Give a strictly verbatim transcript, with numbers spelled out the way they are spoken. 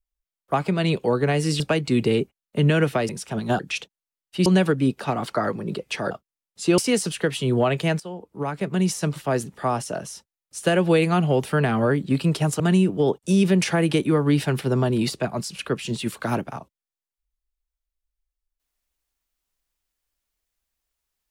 Rocket Money organizes you by due date and notifies things coming up. You'll never be caught off guard when you get charged. So you'll see a subscription you want to cancel. Rocket Money simplifies the process. Instead of waiting on hold for an hour, you can cancel. Money will even try to get you a refund for the money you spent on subscriptions you forgot about.